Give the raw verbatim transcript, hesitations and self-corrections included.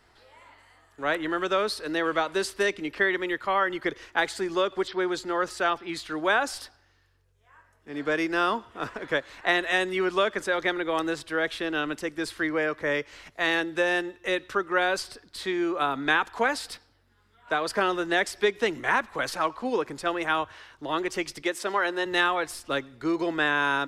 Right? You remember those? And they were about this thick, and you carried them in your car, and you could actually look which way was north, south, east, or west. Anybody know? Okay. And and you would look and say, okay, I'm going to go on this direction, and I'm going to take this freeway, okay. And then it progressed to uh, MapQuest. That was kind of the next big thing. MapQuest, how cool. It can tell me how long it takes to get somewhere. And then now it's like Google Maps.